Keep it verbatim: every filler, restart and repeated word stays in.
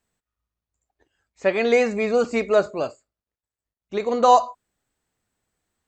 Secondly is Visual C plus plus. Click on the